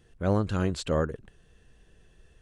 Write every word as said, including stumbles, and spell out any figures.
Valentine started.